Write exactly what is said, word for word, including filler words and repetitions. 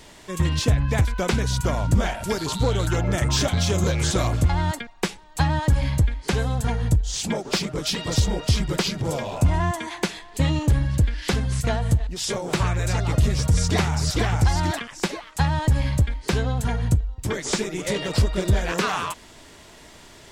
In check, that's the Mister Mac with his foot on your neck. Shut your lips up. I, I get so high. Smoke cheaper, cheaper, smoke cheaper, cheaper. I can touch the sky. You're so hot that I can kiss the sky, sky, sky. I, I get so high. Brick City to the crooked letter I.